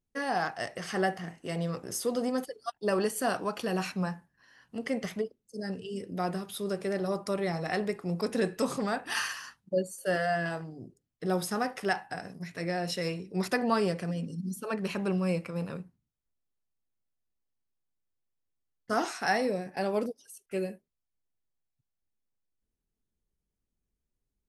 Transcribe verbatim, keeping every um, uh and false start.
حالاتها يعني الصودا دي مثلا لو لسه واكله لحمه ممكن تحبيش مثلا ايه بعدها بصودا كده اللي هو تطري على قلبك من كتر التخمه. بس آم، لو سمك لا محتاجه شاي ومحتاج ميه كمان يعني السمك بيحب الميه كمان قوي. صح ايوه انا برضو بحس كده.